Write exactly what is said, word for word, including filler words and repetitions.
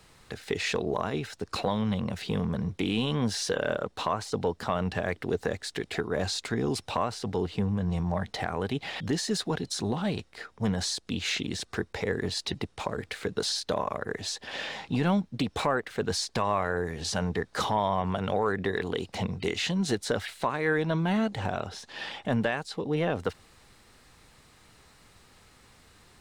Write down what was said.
artificial life, the cloning of human beings, uh, possible contact with extraterrestrials, possible human immortality. This is what it's like when a species prepares to depart for the stars. You don't depart for the stars under calm and orderly conditions. It's a fire in a madhouse. And that's what we have. The